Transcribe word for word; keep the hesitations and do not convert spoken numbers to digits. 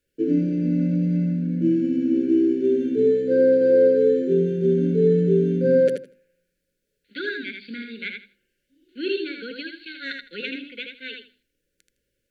ドアが閉まります。無理なご乗車はおやめください。